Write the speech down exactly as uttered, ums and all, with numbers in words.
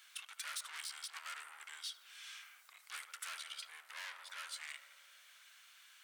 That's what the task always is, no matter who it is. Like the guys you just named, all those guys, he